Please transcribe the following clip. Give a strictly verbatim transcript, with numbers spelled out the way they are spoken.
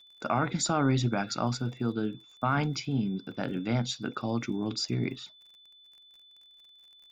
The Arkansas Razorbacks also fielded fine teams that advanced to the College World Series.